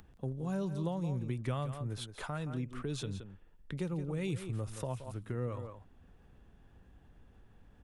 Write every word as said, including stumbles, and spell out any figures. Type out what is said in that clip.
a wild longing to be gone from this kindly prison, to get away from the thought of the girl.